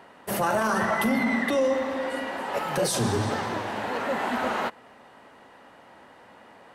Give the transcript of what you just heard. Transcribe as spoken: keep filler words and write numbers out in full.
Farà tutto da solo.